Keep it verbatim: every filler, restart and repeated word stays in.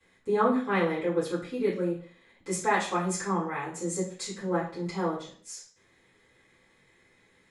The young Highlander was repeatedly dispatched by his comrades as if to collect intelligence.